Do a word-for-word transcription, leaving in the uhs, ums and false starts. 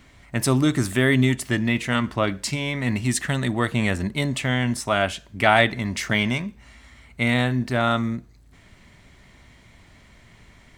And so Luke is very new to the Nature Unplugged team, and he's currently working as an intern slash guide in training. And um,